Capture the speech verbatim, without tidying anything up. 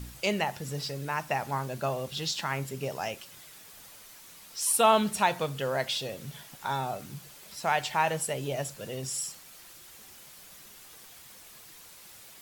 in that position not that long ago of just trying to get like some type of direction. Um, so I try to say yes, but it's